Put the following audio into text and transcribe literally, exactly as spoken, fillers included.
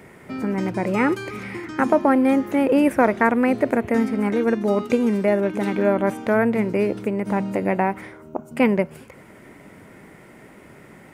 എന്ന് തന്നെ പറയാം. അപ്പോൾ പൊന്നാനിത്തെ ഈ സോറി കർമ്മയത്തെ പ്രത്യേകത എന്ന് വെച്ച് കഴിഞ്ഞാൽ ഇവിടെ ബോട്ടിംഗ് ഉണ്ട്, അതുപോലെ തന്നെ ഇവിടെ റെസ്റ്റോറൻറ്റ് ഉണ്ട്, പിന്നെ തട്ടുകട ഒക്കെ ഉണ്ട്.